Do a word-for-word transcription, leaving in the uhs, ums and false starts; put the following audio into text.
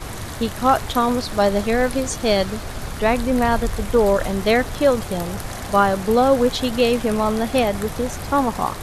He caught Thomas by the hair of his head, dragged him out at the door, and there killed him by a blow which he gave him on the head with his tomahawk.